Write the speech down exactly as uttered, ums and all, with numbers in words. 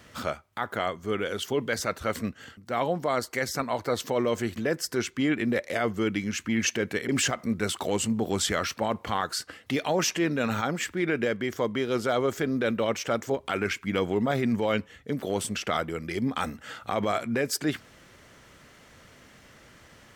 Acker würde es wohl besser treffen. Darum war es gestern auch das vorläufig letzte Spiel in der ehrwürdigen Spielstätte im Schatten des großen Borussia-Sportparks. Die ausstehenden Heimspiele der B V B-Reserve finden denn dort statt, wo alle Spieler wohl mal hinwollen, im großen Stadion nebenan. Aber letztlich